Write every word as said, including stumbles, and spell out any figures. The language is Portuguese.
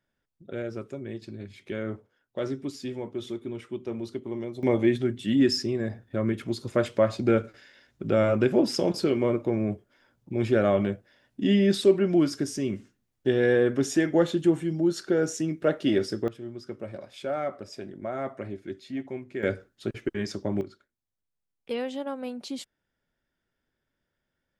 É, exatamente, né? Acho que é quase impossível uma pessoa que não escuta música pelo menos uma vez no dia, assim, né? Realmente música faz parte da, da, da evolução do ser humano como no geral, né? E sobre música, assim, é, você gosta de ouvir música, assim, pra quê? Você gosta de ouvir música pra relaxar, pra se animar, pra refletir? Como que é a sua experiência com a música? Eu geralmente